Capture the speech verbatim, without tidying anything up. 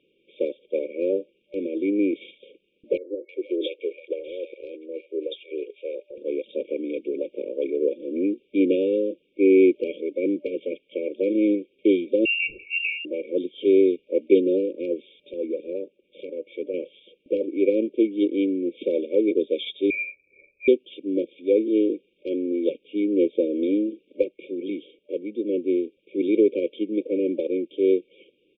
ساختارها عملی نیست. در وقت دولت اصلاحات و دولت آقای خاتمی دولت آقای روحانی اینا به تقریبا بزرگ کردن ایوان در حالی که بنا از پایه ها خراب شده است. در ایران طی این سالهای گذشته یک مافیای امنیتی نظامی و پولی پدید اومده. پولی رو تاکید میکنم برای اینکه